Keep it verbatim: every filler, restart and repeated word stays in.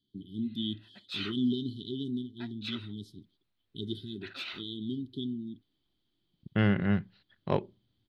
عندي العلم اللي انا هقدر ان انا اعلم بيها مثلا. ادي حاجه آه، ممكن امم أو